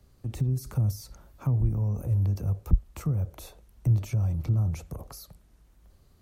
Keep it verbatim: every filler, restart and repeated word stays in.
to discuss how we all ended up trapped in the giant lunchbox.